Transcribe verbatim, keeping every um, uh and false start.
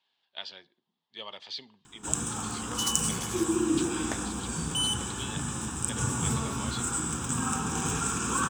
Altså, jeg var da for eksempel enormt